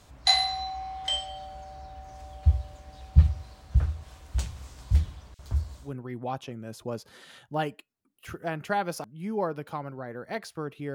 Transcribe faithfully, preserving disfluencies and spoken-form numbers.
When rewatching this was like, and Travis, you are the Kamen Rider expert here.